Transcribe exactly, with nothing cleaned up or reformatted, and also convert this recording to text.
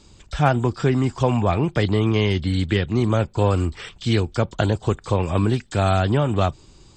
ท่านบ่เคยมีความหวังไปในแง่ดีแบบนี้มาก่อนเกี่ยวกับอนาคตของอเมริกาย้อนว่า